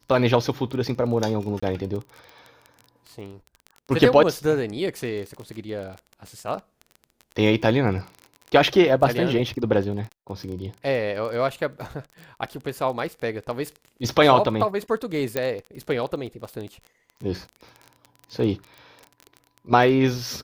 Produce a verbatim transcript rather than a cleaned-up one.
planejar o seu futuro, assim, pra morar em algum lugar, entendeu? Sim. Porque você tem pode... alguma cidadania que você, você conseguiria acessar? Tem a italiana. Que eu acho que é bastante italiana. Gente aqui do Brasil, né? Conseguiria. É, eu, eu acho que a... aqui o pessoal mais pega. Talvez... Espanhol só, também. Talvez português, é. Espanhol também tem bastante. Isso. Isso aí. Mas...